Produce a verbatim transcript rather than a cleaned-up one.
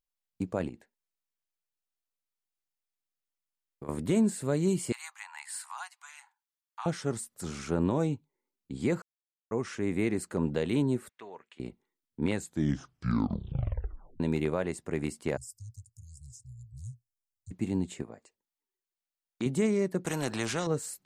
Ипполит. В день своей серебряной свадьбы Ашерст с женой ехали в поросшей вереском долине в Торки, место их первого. Намеревались провести остаток праздничного дня и переночевать. Идея эта принадлежала